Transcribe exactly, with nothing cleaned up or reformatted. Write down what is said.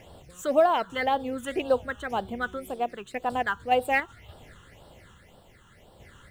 सोहळा आपल्याला news eighteen लोकमतच्या माध्यमातून सगळ्या प्रेक्षकांना दाखवायचा आहे.